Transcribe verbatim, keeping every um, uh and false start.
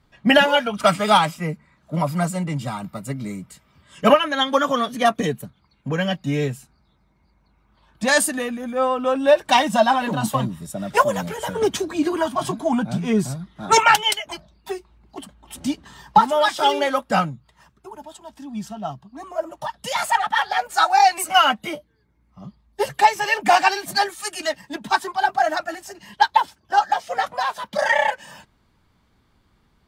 Mina ngalo kahle kahle kungafuna sente njani but sekulate. Yabona mina ngibona khona sikuyaphetha. Ngibona nga D S. D S le le lo le guys la le transfer. Yabona phela ngithukile kula basukhulu D S. Noma ngene kuthi bathi washawune lockdown. Yabona bathi una three weeks lapha. Ngemali lo D S ngabalanza weni singati. Le guys le gaga le sinafikile liphatha impala impala lihamba lithi la lafuna kunasa.